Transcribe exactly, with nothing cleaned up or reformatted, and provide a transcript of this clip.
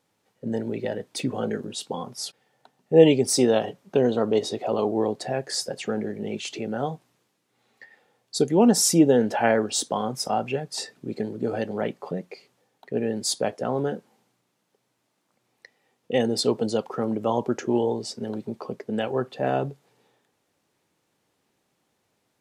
and then we got a two hundred response. And then you can see that there's our basic hello world text that's rendered in H T M L. So if you want to see the entire response object, we can go ahead and right click, go to inspect element, and this opens up Chrome Developer Tools, and then we can click the network tab.